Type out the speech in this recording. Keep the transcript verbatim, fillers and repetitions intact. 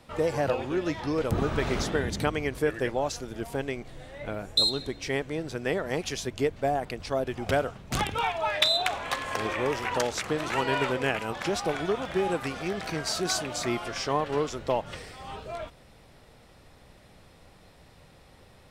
They had a really good Olympic experience. Coming in fifth, they lost to the defending uh, Olympic champions, and they are anxious to get back and try to do better. As Rosenthal spins one into the net. Now, just a little bit of the inconsistency for Sean Rosenthal.